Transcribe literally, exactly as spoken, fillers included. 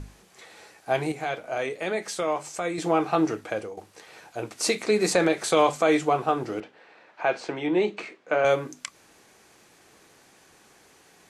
And he had a M X R Phase one hundred pedal, and particularly this M X R Phase one hundred had some unique um,